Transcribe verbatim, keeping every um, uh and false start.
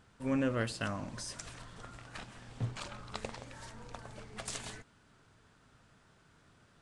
one of our songs.